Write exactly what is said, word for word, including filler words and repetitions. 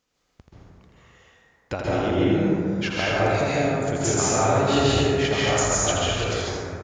Daneben schreibt er für zahlreiche Staatszeitschriften.